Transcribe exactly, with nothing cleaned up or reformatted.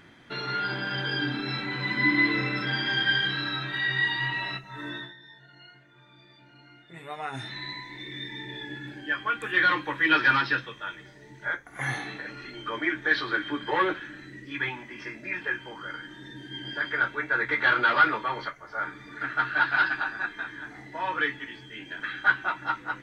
Mi mamá. ¿Y a cuánto llegaron por fin las ganancias totales? ¿Eh? Cinco mil pesos del fútbol y veintiséis mil del póker. Saquen la cuenta de qué carnaval nos vamos a pasar. Pobre Cristina.